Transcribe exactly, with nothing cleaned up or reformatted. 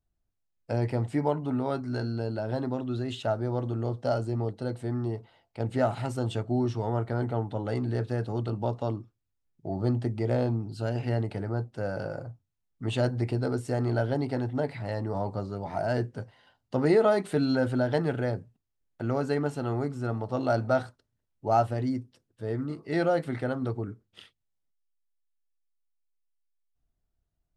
آه، كان في برضو اللي هو ال- ال- الاغاني برضو زي الشعبيه برضو اللي هو بتاع زي ما قلت لك فهمني. كان فيها حسن شاكوش وعمر كمان كانوا مطلعين اللي هي بتاعت عود البطل وبنت الجيران. صحيح يعني كلمات آه، مش قد كده، بس يعني الاغاني كانت ناجحه يعني وهكذا وحققت. طب ايه رايك في ال- في الاغاني الراب اللي هو زي مثلا ويجز لما طلع البخت وعفاريت؟ فاهمني، ايه رايك في الكلام ده كله؟